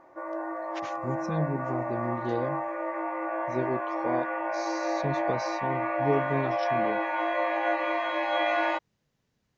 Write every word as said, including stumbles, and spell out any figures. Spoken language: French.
vingt-cinq boulevard des Moulières, zéro trois, cent soixante Bourbon-l'Archambault.